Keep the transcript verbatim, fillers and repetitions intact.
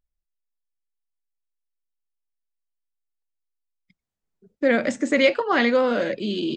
Pero es que sería como algo y